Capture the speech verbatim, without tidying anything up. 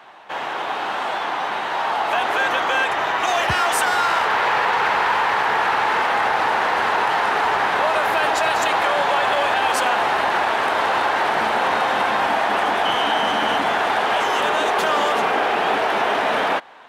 Van Vandenberg, Neuhauser! What a fantastic goal by Neuhauser. A yellow card.